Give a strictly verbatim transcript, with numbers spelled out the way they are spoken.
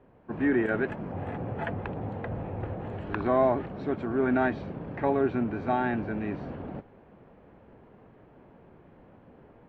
The beauty of it. There's all sorts of really nice colors and designs in these